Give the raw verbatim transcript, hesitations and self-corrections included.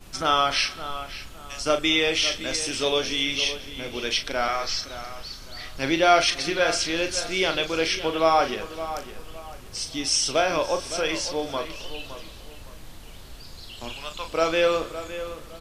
znáš, nezabiješ, nescizoložíš, nebudeš krást, nevydáš křivé svědectví a nebudeš podvádět. Cti svého otce i svou matku. On mu na to pravil